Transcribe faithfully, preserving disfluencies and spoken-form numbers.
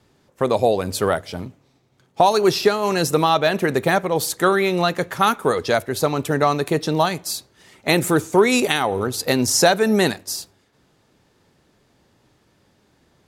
for the whole insurrection. Hawley was shown as the mob entered the Capitol scurrying like a cockroach after someone turned on the kitchen lights. And for three hours and seven minutes,